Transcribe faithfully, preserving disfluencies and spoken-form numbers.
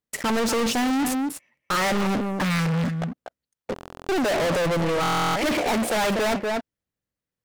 conversations. I'm um, a little bit older than you are, and so I grew up